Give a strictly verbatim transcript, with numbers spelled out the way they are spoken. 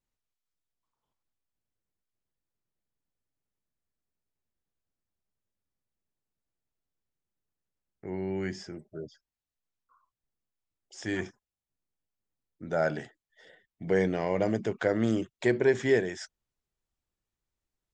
Uy, súper. Sí, dale. Bueno, ahora me toca a mí. ¿Qué prefieres?